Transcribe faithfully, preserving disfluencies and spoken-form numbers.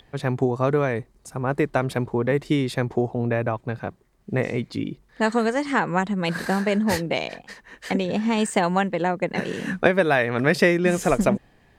เอาแชมพูเข้าด้วยสามารถติดตามแชมพูได้ที่แชมพูฮงแดด็อกนะครับใน ไอ จี แล้วคนก็จะถามว่าทำไมถึงต้องเป็นฮงแดอันนี้ให้แซลมอนไปเล่ากันเอาเองไม่เป็นไรมันไม่ใช่เรื่องสลักซับ